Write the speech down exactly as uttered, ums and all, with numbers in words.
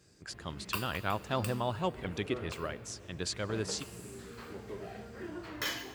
comes tonight, I'll tell him I'll help him to get his rights and discover the secret.